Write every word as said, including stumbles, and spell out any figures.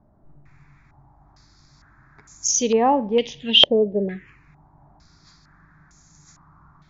сериал детство шелдона